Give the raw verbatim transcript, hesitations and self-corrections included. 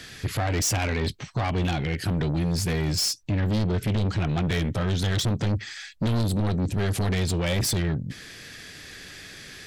Friday, Saturday is probably not going to come to Wednesday's interview, but if you're doing kind of Monday and Thursday or something, no one's more than three or four days away, so you're